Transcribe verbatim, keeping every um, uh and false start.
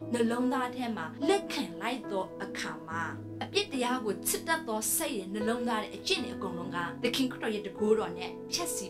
နှလုံးသားထဲမှာလက်ခံလိုက်သောအခါမှာအပြစ်တရားကိုချစ်တတ်သောစိတ်ရဲ့နှလုံးသားရဲ့အကျင့်တွေအကုန်လုံးကသခင်ခရစ်တော်ရဲ့တကူတော်နဲ့ဖြတ်စီ